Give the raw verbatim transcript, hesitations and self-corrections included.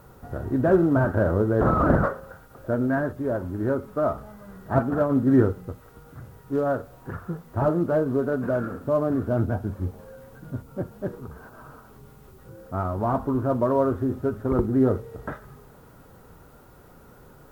It doesn't matter whether it's sannyasi or grihastha, after the one grihastha. You are thousand times better than so many sannyasis. Mahapurusha bada bada sishya chalo grihastha.